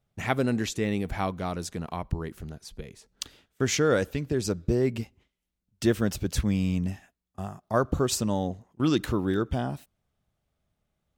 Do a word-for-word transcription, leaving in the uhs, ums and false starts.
and have an understanding of how God is going to operate from that space. For sure. I think there's a big difference between uh, our personal, really career path